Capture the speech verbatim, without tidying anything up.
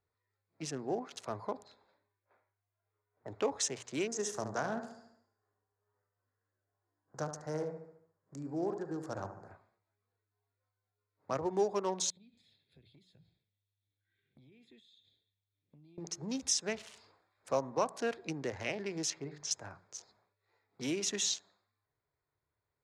is een woord van God. En toch zegt Jezus vandaag dat hij die woorden wil veranderen. Maar we mogen ons niet vergissen. Jezus neemt niets weg van wat er in de Heilige Schrift staat. Jezus